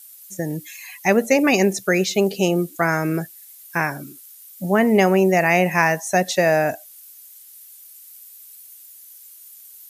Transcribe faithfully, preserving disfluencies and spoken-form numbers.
And I would say my inspiration came from um, one, knowing that I had had such a